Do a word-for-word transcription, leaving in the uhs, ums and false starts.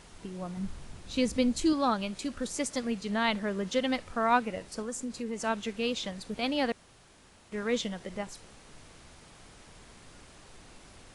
The woman. She has been too long and too persistently denied her legitimate prerogative to listen to his objurgations with any other derision of the despot.